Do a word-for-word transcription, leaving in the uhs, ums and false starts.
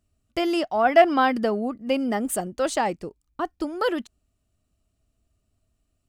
ಹೋಟೆಲ್ಲಿ order ಮಾಡ್ದ ಊಟದಿಂದ್ ನಂಗ್ ಸಂತೋಷ ಆಯ್ತು. ಅದ್ ತುಂಬಾ ರುಚಿ